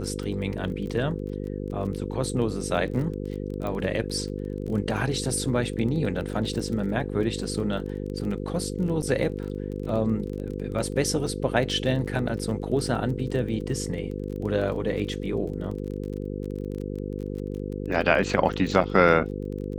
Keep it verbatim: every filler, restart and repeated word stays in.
Streaming-Anbieter, ähm, so kostenlose Seiten äh, oder Apps. Und da hatte ich das zum Beispiel nie. Und dann fand ich das immer merkwürdig, dass so eine, so eine kostenlose App ähm, was Besseres bereitstellen kann als so ein großer Anbieter wie Disney oder, oder H B O. Ne? Ja, da ist ja auch die Sache,